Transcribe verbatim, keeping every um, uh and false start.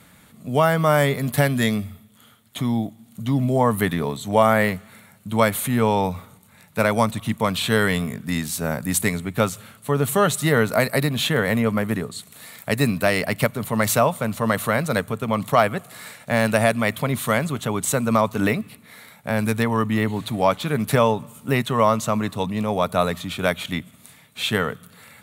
Why am I intending to do more videos? Why do I feel that I want to keep on sharing these, uh, these things? Because for the first years, I, I didn't share any of my videos. I didn't. I, I kept them for myself and for my friends, and I put them on private. And I had my twenty friends, which I would send them out the link, and that they would be able to watch it until later on somebody told me, you know what, Alex, you should actually share it.